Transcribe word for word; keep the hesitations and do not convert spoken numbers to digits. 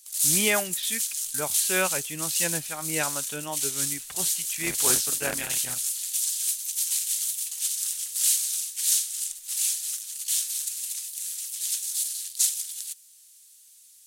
Mi Aung-suk, leur sœur, est une ancienne infirmière maintenant devenue prostituée pour les soldats américains.